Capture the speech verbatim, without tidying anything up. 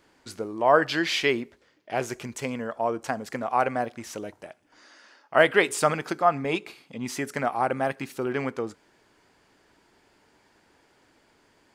the larger shape as the container all the time. It's going to automatically select that. All right, great. So I'm going to click on make, and you see it's going to automatically fill it in with those